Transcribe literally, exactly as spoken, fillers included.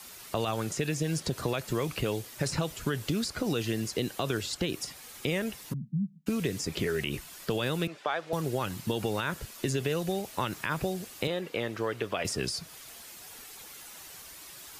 Allowing citizens to collect roadkill has helped reduce collisions in other states and food insecurity. The Wyoming five one one mobile app is available on Apple and Android devices.